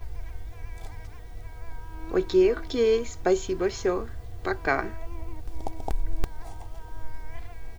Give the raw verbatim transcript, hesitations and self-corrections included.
Окей, окей, спасибо, все, пока.